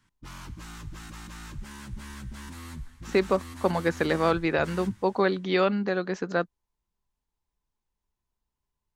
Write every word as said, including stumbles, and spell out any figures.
Sí, pues como que se les va olvidando un poco el guión de lo que se trata.